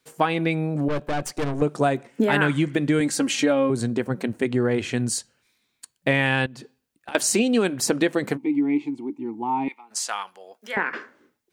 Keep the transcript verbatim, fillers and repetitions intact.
finding what that's going to look like. Yeah. I know you've been doing some shows in different configurations, and I've seen you in some different configurations with your live ensemble. Yeah.